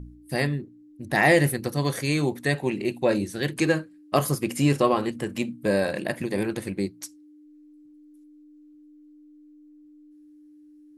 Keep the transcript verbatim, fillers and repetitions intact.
فاهم؟ انت عارف انت طابخ ايه وبتاكل ايه كويس. غير كده ارخص بكتير طبعا ان انت تجيب آه، الاكل وتعمله انت في البيت.